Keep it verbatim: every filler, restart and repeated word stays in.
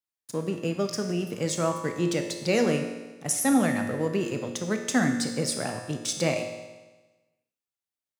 will be able to leave Israel for Egypt daily, a similar number will be able to return to Israel each day.